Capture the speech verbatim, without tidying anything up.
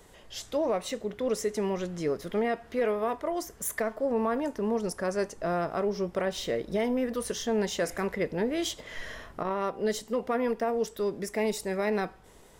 Что вообще культура с этим может делать? Вот у меня первый вопрос. С какого момента можно сказать оружию прощай? Я имею в виду совершенно сейчас конкретную вещь. Значит, ну, помимо того, что бесконечная война